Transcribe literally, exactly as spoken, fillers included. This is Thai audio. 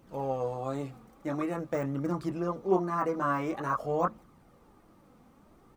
โอ้ยยังไม่ทันเป็นยังไม่ต้องคิดเรื่องล่วงหน้าได้ไหมอนาคต